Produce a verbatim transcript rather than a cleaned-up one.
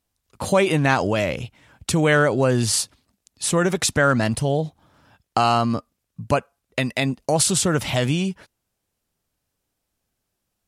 quite in that way, to where it was sort of experimental, um, but and and also sort of heavy.